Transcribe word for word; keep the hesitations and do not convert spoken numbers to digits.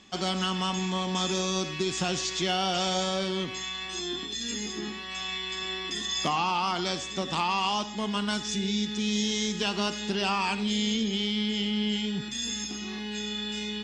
गणमं मरुद्दिशश्च कालस्तथात्ममनसीति जगत्त्रयाणि